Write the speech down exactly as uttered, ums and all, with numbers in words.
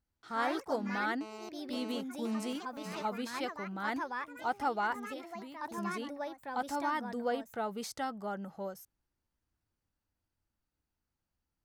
हालको मान, पिबी कुञ्जी, भविष्यको मान अथवा एफबी कुञ्जी अथवा दुवै प्रविष्ट गर्नुहोस्।